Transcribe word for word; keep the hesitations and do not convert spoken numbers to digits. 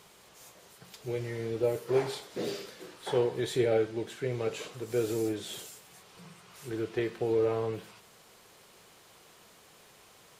when you're in a dark place. So you see how it looks pretty much, the bezel is with the tape all around.